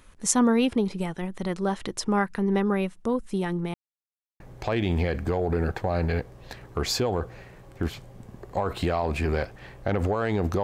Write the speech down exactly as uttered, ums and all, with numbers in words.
The summer evening together that had left its mark on the memory of both the young men. Plating had gold intertwined in it, or silver. There's archaeology of that. And of wearing of gold.